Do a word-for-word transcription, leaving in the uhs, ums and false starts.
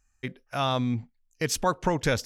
Um, it sparked protest